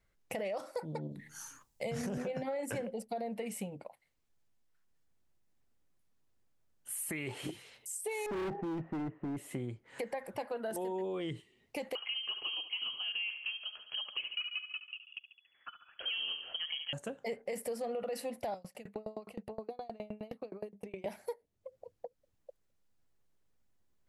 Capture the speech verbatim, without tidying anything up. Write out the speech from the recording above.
creo, Uf. en mil novecientos cuarenta y cinco. Sí, Sí, Sí, sí, sí, sí. sí. ¿qué te, te acuerdas que te, Uy. que te- ¿Hasta? eh, estos son los resultados que puedo, que puedo ganar en el juego de trivia?